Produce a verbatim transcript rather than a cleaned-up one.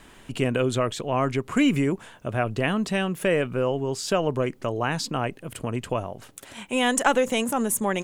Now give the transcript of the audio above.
Weekend Ozarks at Large, a preview of how downtown Fayetteville will celebrate the last night of twenty twelve. And other things on this morning.